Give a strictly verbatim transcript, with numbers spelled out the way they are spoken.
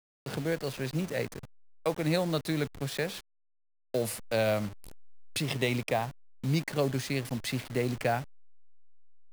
Wat gebeurt als we eens niet eten? Ook een heel natuurlijk proces. Of uh, psychedelica, microdoseren van psychedelica.